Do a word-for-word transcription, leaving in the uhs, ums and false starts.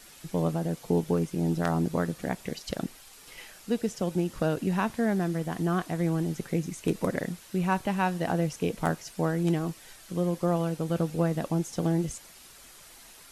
full of other cool Boiseans are on the board of directors too. Lucas told me, quote, "You have to remember that not everyone is a crazy skateboarder. We have to have the other skate parks for, you know, the little girl or the little boy that wants to learn to